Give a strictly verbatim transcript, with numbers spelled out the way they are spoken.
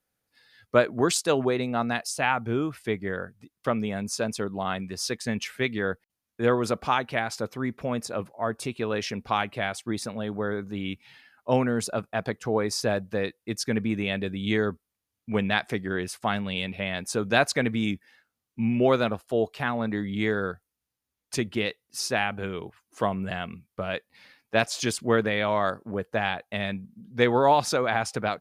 But we're still waiting on that Sabu figure from the Uncensored line, the six-inch figure. There was a podcast, a Three Points of Articulation podcast recently, where the owners of Epic Toys said that it's going to be the end of the year when that figure is finally in hand. So that's going to be more than a full calendar year to get Sabu from them. But that's just where they are with that. And they were also asked about